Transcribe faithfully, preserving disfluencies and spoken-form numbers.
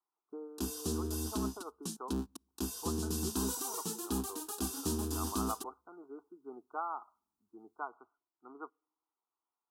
Και όλοι θυμόμαστε εδώ πίσω πώς ήταν η ζωή, όχι μόνο πίσω από το πρόγραμμα, αλλά πώς ήταν η ζωή σου γενικά, γενικά, ίσως, νομίζω